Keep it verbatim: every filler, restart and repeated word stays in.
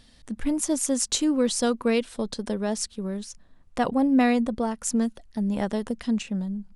The princesses too were so grateful to the rescuers that one married the blacksmith and the other the countryman.